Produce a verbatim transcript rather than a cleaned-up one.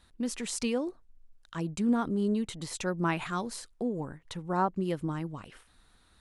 Mister Steele, I do not mean you to disturb my house or to rob me of my wife.